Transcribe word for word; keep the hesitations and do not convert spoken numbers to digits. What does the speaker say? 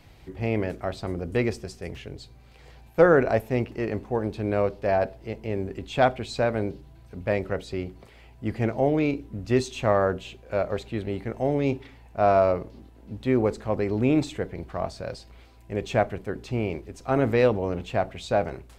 payment are some of the biggest distinctions. Third, I think it's important to note that in, in Chapter seven bankruptcy, you can only discharge, uh, or excuse me, you can only uh, do what's called a lien stripping process in a Chapter thirteen. It's unavailable in a Chapter seven.